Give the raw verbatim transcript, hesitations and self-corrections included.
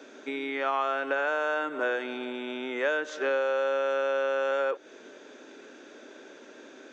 على من يشاء